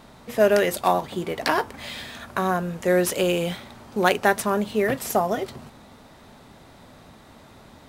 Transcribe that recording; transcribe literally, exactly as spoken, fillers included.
The photo is all heated up. Um, there's a light that's on here. It's solid.